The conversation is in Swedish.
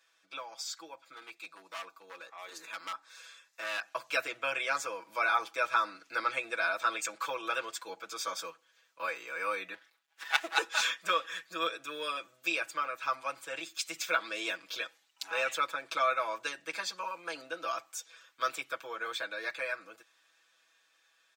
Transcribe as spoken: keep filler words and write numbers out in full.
glasskåp med mycket god alkohol ja, i hemma. Eh, och att i början så var det alltid att han, när man hängde där, att han liksom kollade mot skåpet och sa så, oj, oj, oj, du. då, då, då vet man att han var inte riktigt framme egentligen. Nej. Men jag tror att han klarade av det. Det kanske var mängden då, att man tittar på det och kände, jag kan ju ändå inte...